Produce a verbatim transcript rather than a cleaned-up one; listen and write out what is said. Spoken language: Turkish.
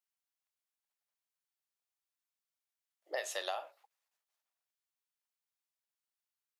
Mesela